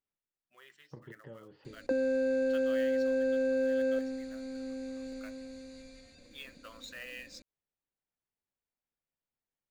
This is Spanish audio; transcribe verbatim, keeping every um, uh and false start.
Muy difícil porque no puedo Complicado, sí. enfocar. O sea, todavía en ese momento no me duele la cabeza ni nada, pero no puedo enfocar. Y entonces